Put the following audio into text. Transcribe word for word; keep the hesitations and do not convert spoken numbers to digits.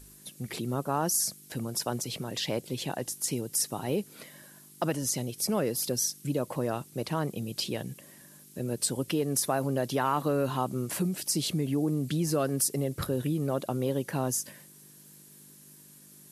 ein Klimagas, fünfundzwanzig Mal schädlicher als C O zwei. Aber das ist ja nichts Neues, dass Wiederkäuer Methan emittieren. Wenn wir zurückgehen, zweihundert Jahre, haben fünfzig Millionen Bisons in den Prärien Nordamerikas